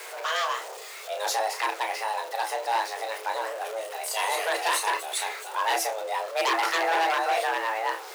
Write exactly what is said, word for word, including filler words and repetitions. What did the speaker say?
Y no se descarta que sea delantero centro de la selección española en dos mil treinta. Sí, exacto, exacto. Para ese mundial. Mira, Alejandro de Madrid de la Navidad.